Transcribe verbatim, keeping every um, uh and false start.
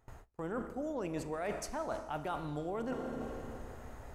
Printer pooling is where I tell it I've got more than